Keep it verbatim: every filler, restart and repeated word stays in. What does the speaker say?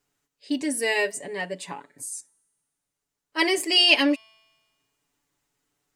He deserves another chance. Honestly, I'm